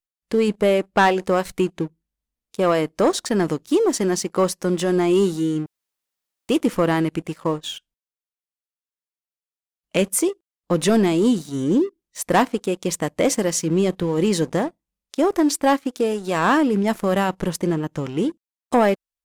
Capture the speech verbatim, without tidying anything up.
του είπε πάλι το αυτί του, και ο αετός ξαναδοκίμασε να σηκώσει τον Τζο να ήγει. Τι τη φορά ανεπιτυχώς. Έτσι, ο Τζο να ήγει στράφηκε και στα τέσσερα σημεία του ορίζοντα και όταν στράφηκε για άλλη μια φορά προς την Ανατολή, ο αετός